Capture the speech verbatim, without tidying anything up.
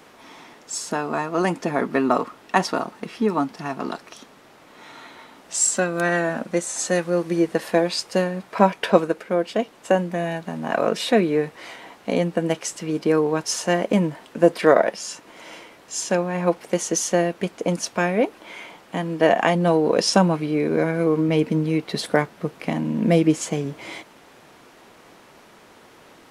So I will link to her below as well if you want to have a look. So uh, this uh, will be the first uh, part of the project, and uh, then I will show you in the next video what's uh, in the drawers. So I hope this is a bit inspiring, and uh, I know some of you who are maybe new to scrapbook and maybe say,